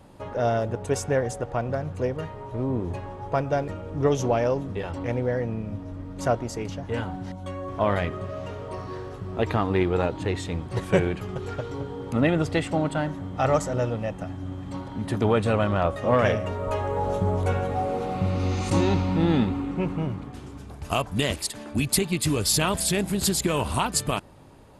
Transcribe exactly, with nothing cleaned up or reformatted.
Uh, the twist there is the pandan flavor. Ooh. Pandan grows wild yeah. anywhere in Southeast Asia. Yeah. All right. I can't leave without tasting the food. The name of this dish one more time? Arroz a la luneta. You took the words out of my mouth. All okay. right. Mm-hmm. Mm-hmm. Up next, we take you to a South San Francisco hotspot.